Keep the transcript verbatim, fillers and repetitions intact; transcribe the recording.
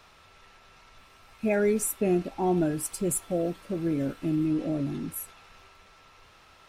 Harry spent almost his whole career in New Orleans.